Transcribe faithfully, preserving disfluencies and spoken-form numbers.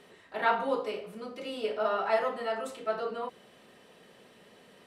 работы внутри аэробной нагрузки подобного